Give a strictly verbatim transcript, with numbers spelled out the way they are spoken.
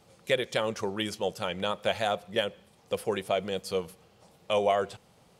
get it down to a reasonable time, not to have, yeah, the forty-five minutes of O R time.